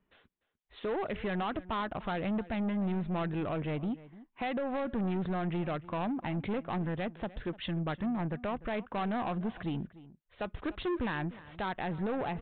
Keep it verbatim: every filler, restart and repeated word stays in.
So, if you're not a part of our independent news model already, head over to news laundry dot com and click on the red subscription button on the top right corner of the screen. Subscription plans start as low as